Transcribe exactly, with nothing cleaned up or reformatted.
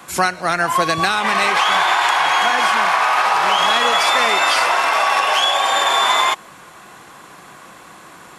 front runner for the nomination of President of the United States.